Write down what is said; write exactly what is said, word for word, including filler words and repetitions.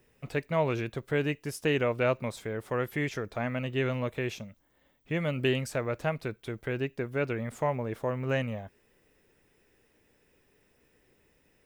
technology to predict the state of the atmosphere for a future time and a given location. Human beings have attempted to predict the weather informally for millennia.